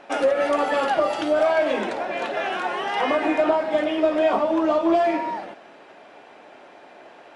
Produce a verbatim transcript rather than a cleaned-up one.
Amat kita makan ini namanya haul haulai.